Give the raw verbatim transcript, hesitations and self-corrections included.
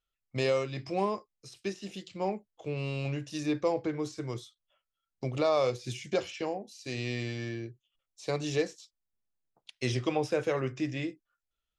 mais euh, les points spécifiquement qu'on n'utilisait pas en Pemos Semos. Donc là, euh, c'est super chiant, c'est c'est indigeste. Et j'ai commencé à faire le T D